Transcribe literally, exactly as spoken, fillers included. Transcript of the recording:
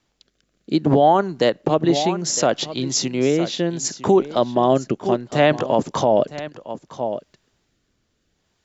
It warned that publishing such insinuations could amount to contempt of court.